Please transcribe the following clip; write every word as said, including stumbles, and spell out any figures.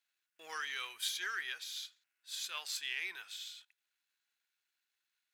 Oreosirius celsianus.